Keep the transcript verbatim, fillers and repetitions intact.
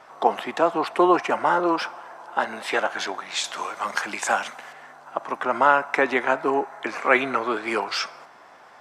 concitados todos llamados a anunciar a Jesucristo, a evangelizar, a proclamar que ha llegado el reino de Dios.